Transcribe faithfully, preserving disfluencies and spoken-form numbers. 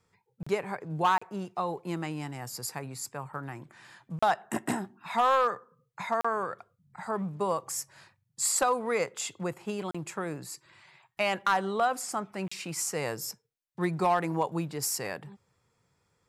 Get her, Y E O M A N S is how you spell her name. But her, her, her books, so rich with healing truths. And I love something she says regarding what we just said.